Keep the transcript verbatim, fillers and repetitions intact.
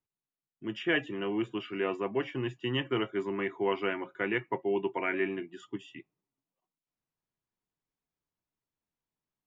Мы тщательно выслушали озабоченности некоторых из моих уважаемых коллег по поводу параллельных дискуссий.